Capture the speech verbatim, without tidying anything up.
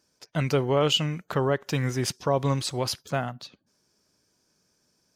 And a version correcting these problems was planned.